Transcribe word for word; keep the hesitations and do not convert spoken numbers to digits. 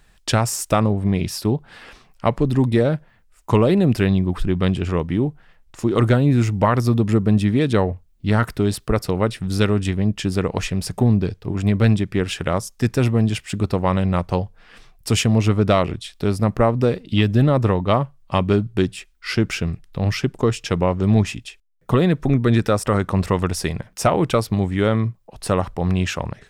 czas stanął w miejscu, a po drugie, w kolejnym treningu, który będziesz robił, twój organizm już bardzo dobrze będzie wiedział, jak to jest pracować w zero przecinek dziewięć czy zero przecinek osiem sekundy. To już nie będzie pierwszy raz. Ty też będziesz przygotowany na to, co się może wydarzyć. To jest naprawdę jedyna droga, aby być szybszym. Tą szybkość trzeba wymusić. Kolejny punkt będzie teraz trochę kontrowersyjny. Cały czas mówiłem o celach pomniejszonych.